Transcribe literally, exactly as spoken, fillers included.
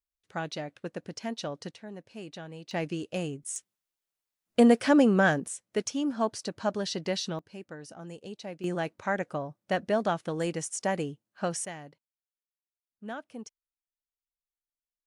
project with the potential to turn the page on H I V AIDS. In the coming months, the team hopes to publish additional papers on the H I V-like particle that build off the latest study, Ho said. Not content